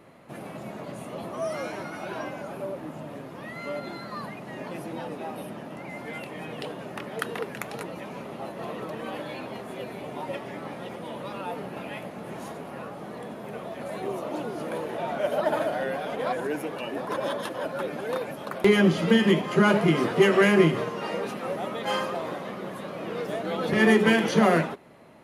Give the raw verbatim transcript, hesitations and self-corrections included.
Dan Schmidt, Truckies, get ready. Teddy Benchart.